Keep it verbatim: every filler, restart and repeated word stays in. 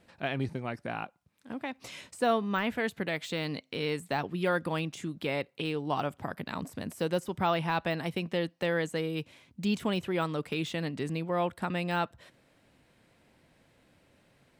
uh, anything like that. Okay. So my first prediction is that we are going to get a lot of park announcements. So this will probably happen. I think that there is a D twenty-three on location in Disney World coming up.